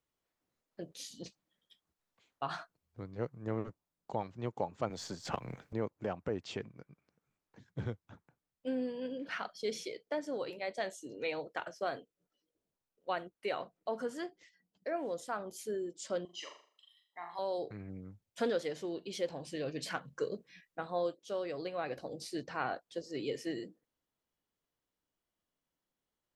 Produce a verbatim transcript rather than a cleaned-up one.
很直吧？你有你有广你有广泛的市场，你有两倍潜能。嗯，好，谢谢。但是我应该暂时没有打算关掉哦。可是因为我上次春酒，然后嗯，春酒结束，一些同事有去唱歌，然后就有另外一个同事，他就是也是